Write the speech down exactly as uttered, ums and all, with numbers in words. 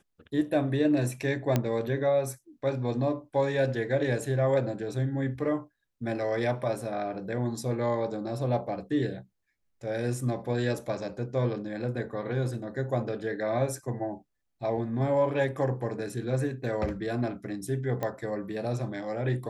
Y también es que cuando vos llegabas, pues vos no podías llegar y decir, ah, bueno, yo soy muy pro, me lo voy a pasar de un solo, de una sola partida. Entonces no podías pasarte todos los niveles de corrido, sino que cuando llegabas como a un nuevo récord, por decirlo así, te volvían al principio para que volvieras a mejorar y